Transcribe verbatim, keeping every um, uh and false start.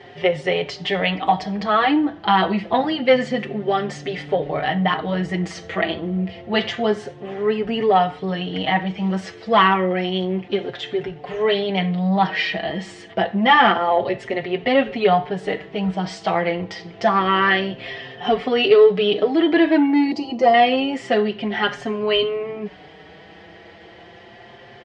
visit during autumn time. Uh, we've only visited once before, and that was in spring, which was really lovely. Everything was flowering, it looked really green and luscious. But now it's going to be a bit of the opposite. Things are starting to die. Hopefully it will be a little bit of a moody day so we can have some wind.